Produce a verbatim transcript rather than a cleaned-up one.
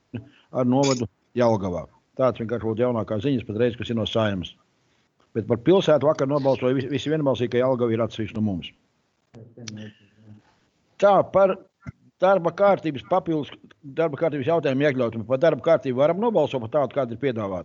ar novadu Jelgavā. Tāds vienkārši būtu jaunākās ziņas patreiz, kas ir no Saeimas. Bet par pilsētu vakar nobalsoja visi, visi vienbalsīgi, ka Jelgava ir atsevišķi no mums. Tā, par darba kārtības papildus, darba kārtības jautājumu iekļaut. Par darba kārtību varam nobalsot par tādu, kāda ir piedāvāta.